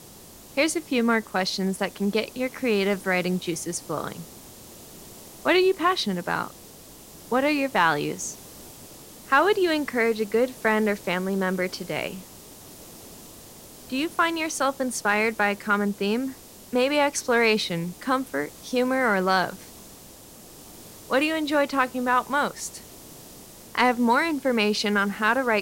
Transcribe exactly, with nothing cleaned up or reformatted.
Here's a few more questions that can get your creative writing juices flowing. What are you passionate about? What are your values? How would you encourage a good friend or family member today? Do you find yourself inspired by a common theme? Maybe exploration, comfort, humor, or love. What do you enjoy talking about most? I have more information on how to write